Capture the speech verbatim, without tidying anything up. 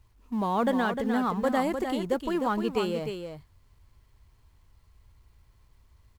Modern ஆர்ட்னு ஐம்பதாயிரத்துக்கு இத போய் வாங்கிட்டேயே.